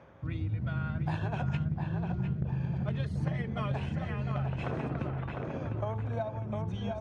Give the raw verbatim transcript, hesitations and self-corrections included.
Really bad. I'm just saying no, just saying no. Hopefully I won't need to use